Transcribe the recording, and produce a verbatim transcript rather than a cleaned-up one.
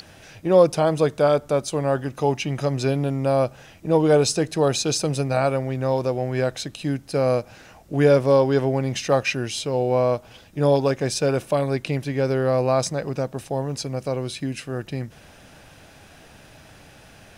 you know, at times like that, that's when our good coaching comes in, and uh, you know, we got to stick to our systems and that, and we know that when we execute, uh, we have uh, we have a winning structure. So uh, you know, like I said, it finally came together uh, last night with that performance, and I thought it was huge for our team.